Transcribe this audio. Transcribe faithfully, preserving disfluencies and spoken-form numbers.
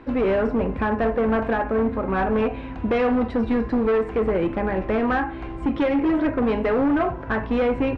videos, me encanta el tema, trato de informarme, veo muchos youtubers que se dedican al tema. Si quieren que les recomiende uno, aquí hay